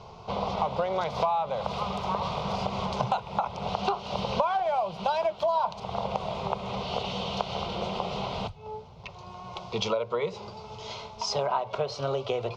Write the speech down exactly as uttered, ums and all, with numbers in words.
I'll bring my father. Mario, it's nine o'clock. Did you let it breathe? Sir, I personally gave it